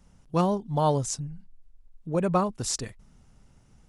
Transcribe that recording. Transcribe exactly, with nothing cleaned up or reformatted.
Well, Mollison, what about the stick?